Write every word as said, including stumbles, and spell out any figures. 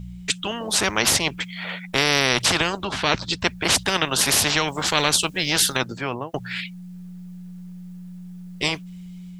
costumam ser mais simples. É, tirando o fato de ter pestana, não sei se você já ouviu falar sobre isso, né, do violão. Em